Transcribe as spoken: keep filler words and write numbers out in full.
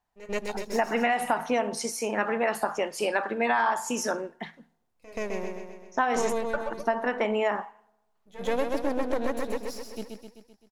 La primera estación, sí, sí, en la primera estación, sí, en la primera season. Qué bien. ¿Sabes? Pues, está, está entretenida. Yo a veces me meto en Netflix y